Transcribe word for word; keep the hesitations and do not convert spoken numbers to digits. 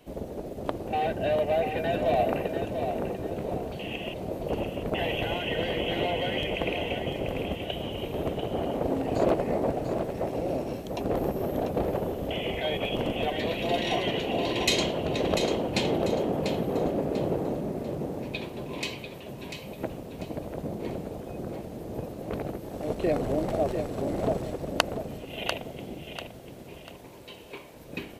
Elevation and lock. Okay, John, you ready to get Okay, just tell me which way you're Okay, I'm going up, I'm going up.